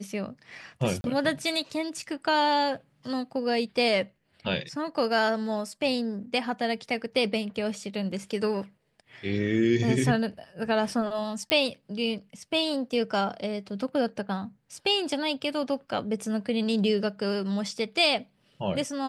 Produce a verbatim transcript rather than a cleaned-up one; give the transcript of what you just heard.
ですよ。はい私、友はいはい。達に建築家の子がいて、はい。その子がもうスペインで働きたくて勉強してるんですけど、えそええれ、だからそのスペイン、留スペインっていうか、えっと、どこだったかなスペインじゃないけど、どっか別の国に留学もしてて、で、はい。その